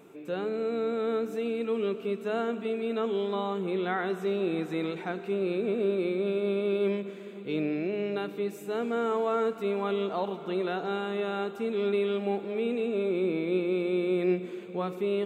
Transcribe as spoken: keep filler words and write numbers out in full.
تنزيل الكتاب من الله العزيز الحكيم إن في السماوات والأرض لآيات للمؤمنين وفي